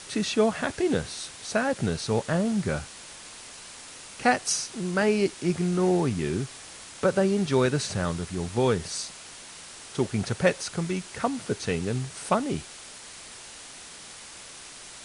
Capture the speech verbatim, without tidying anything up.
Notice your happiness, sadness or anger. Cats may ignore you, but they enjoy the sound of your voice. Talking to pets can be comforting and funny.